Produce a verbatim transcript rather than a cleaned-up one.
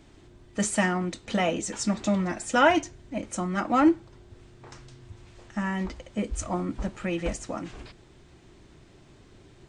the sound plays. It's not on that slide, it's on that one, and it's on the previous one.